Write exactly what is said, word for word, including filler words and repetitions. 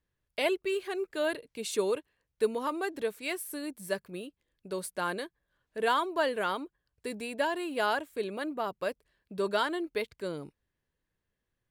L P ہن کٔر کشور تہٕ محمد رفیع یس سۭتۍ زخمی، دوستانہٕ، رام بلرام تہٕ دیدارے یار فلمَن باپتھ دُگانن پٮ۪ٹھ کٲم۔